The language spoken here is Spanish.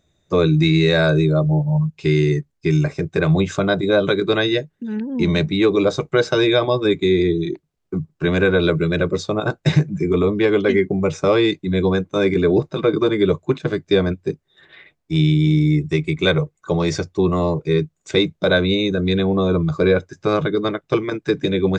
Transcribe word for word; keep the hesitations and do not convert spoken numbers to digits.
todo el día, digamos, que, que la gente era muy fanática del reggaetón allá, y me Mm. pillo con la sorpresa, digamos, de que primero era la primera persona de Colombia con la que he conversado y, y me comenta de que le gusta el reggaetón y que lo escucha efectivamente. Y de que, claro, como dices tú, no, eh, Fate para mí también es uno de los mejores artistas de reggaetón actualmente, tiene como